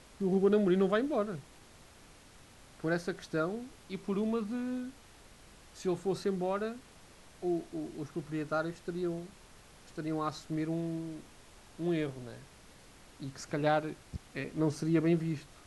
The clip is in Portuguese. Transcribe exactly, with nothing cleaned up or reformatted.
E o Ruben Amorim não vai embora. Por essa questão e por uma de... Se ele fosse embora, o, o, os proprietários estariam, estariam a assumir um, um erro, né? E que se calhar é, não seria bem visto.